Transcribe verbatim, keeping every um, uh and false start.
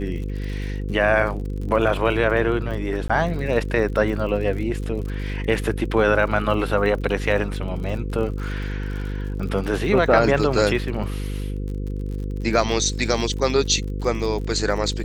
y ya las vuelve a ver uno y dices, ay, mira, este detalle no lo había visto, este tipo de drama no lo sabría apreciar en su momento. Entonces sí, total, va cambiando total. muchísimo. Digamos, digamos cuando, cuando pues era más pequeño,